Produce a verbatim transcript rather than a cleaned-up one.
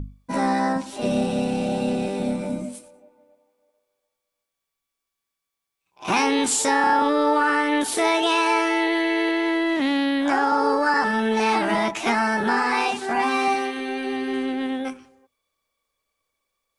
The fifth. And so once again, oh America, my friend,